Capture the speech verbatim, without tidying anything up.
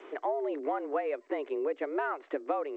Only one way of thinking, which amounts to voting